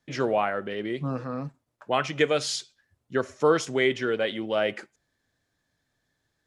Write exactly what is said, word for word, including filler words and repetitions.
Wager Wire, baby. Mm-hmm. Why don't you give us your first wager that you like?